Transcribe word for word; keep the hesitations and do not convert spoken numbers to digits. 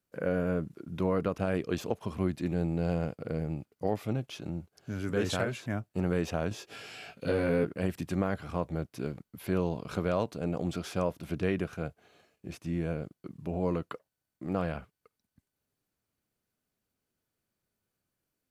Uh, doordat hij is opgegroeid in een, uh, een orphanage, een, dus een weeshuis, ja. in een weeshuis, uh, heeft hij te maken gehad met uh, veel geweld. En om zichzelf te verdedigen is hij uh, behoorlijk, nou ja,